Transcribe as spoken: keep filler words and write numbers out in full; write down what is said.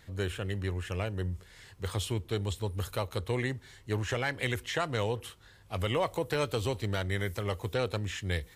ושנים בירושלים, בחסות מוסדות מחקר קתוליים. ירושלים אלף תשע מאות, אבל לא הכותרת הזאת היא מעניינת, אלא הכותרת המשנה.